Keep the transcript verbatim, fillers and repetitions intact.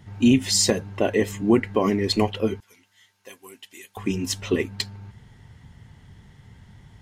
Eve said that if Woodbine is not open, there won't be a Queen's Plate.